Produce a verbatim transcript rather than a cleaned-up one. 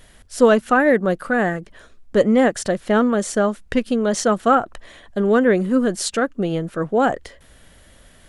So I fired my Krag, but next I found myself picking myself up and wondering who had struck me and for what.